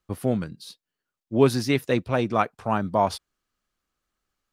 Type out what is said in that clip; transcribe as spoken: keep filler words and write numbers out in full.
performance was as if they played like prime Barcelona.